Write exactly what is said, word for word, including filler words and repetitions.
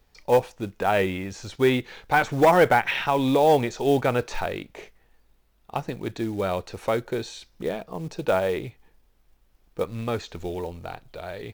of the days, as we perhaps worry about how long it's all going to take, I think we'd do well to focus, yeah, on today, but most of all on that day.